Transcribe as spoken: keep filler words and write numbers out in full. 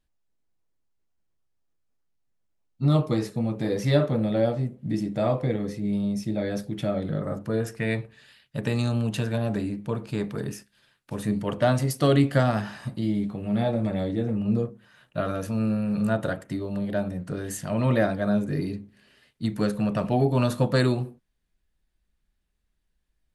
No, pues como te decía, pues no la había vi- visitado, pero sí, sí la había escuchado y la verdad pues que he tenido muchas ganas de ir porque pues por su importancia histórica y como una de las maravillas del mundo, la verdad es un, un atractivo muy grande, entonces a uno le dan ganas de ir. Y pues como tampoco conozco Perú,